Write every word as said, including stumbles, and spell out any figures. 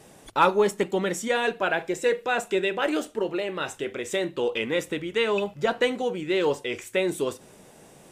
Hago este comercial para que sepas que de varios problemas que presento en este video, ya tengo videos extensos